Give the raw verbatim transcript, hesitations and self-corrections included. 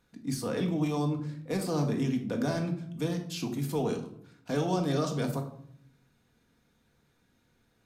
ישראל גוריון, עזרא ואירית דגן ושוקי פורר. האירוע נערך בהפק...